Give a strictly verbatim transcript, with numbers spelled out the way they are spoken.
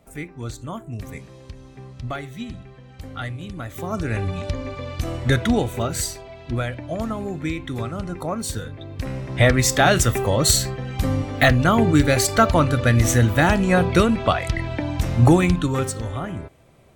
Traffic was not moving. By we, I mean my father and me. The two of us were on our way to another concert. Harry Styles, of course. And now we were stuck on the Pennsylvania Turnpike, going towards Ohio.